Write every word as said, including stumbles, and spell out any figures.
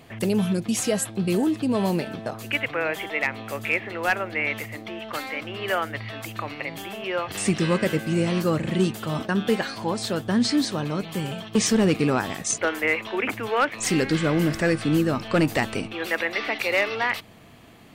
tenemos noticias de último momento. ¿Y qué te puedo decir del AMCO? Que es un lugar donde te sentís contenido, donde te sentís comprendido. Si tu boca te pide algo rico, tan pegajoso, tan sensualote, es hora de que lo hagas. Donde descubrís tu voz. Si lo tuyo aún no está definido, conectate. Y donde aprendés a quererla